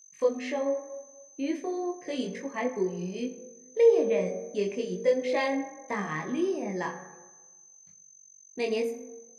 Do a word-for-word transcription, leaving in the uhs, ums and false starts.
丰收，渔夫可以出海捕鱼，猎人也可以登山打猎了。每年